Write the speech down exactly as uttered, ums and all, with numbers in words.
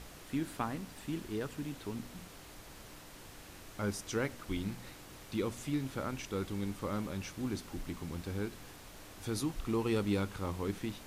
Viel Feind, viel eher für die Tunden? Als Drag Queen, die auf vielen Veranstaltungen vor allem ein schwules Publikum unterhält, versucht Gloria Viagra häufig,